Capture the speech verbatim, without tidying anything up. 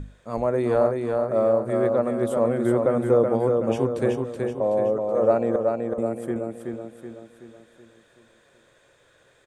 हमारे यहाँ विवेकानंद स्वामी विवेकानंद बहुत मशहूर थे और रानी रानी फिल्म